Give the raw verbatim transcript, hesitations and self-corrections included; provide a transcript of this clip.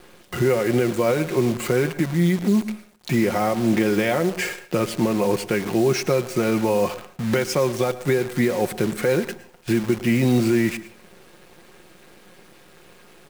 Ja, in den Wald- und Feldgebieten, die haben gelernt, dass man aus der Großstadt selber besser satt wird wie auf dem Feld. Sie bedienen sich